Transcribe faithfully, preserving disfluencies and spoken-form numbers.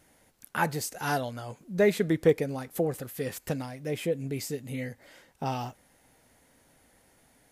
I just, I don't know. They should be picking like fourth or fifth tonight. They shouldn't be sitting here. Uh,